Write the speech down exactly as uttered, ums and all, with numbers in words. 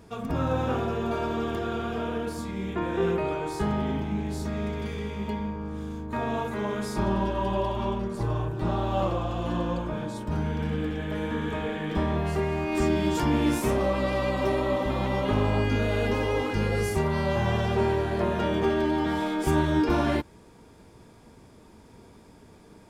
Of mercy never ceasing, call for songs of loudest praise. Teach me some melodious songs, sung by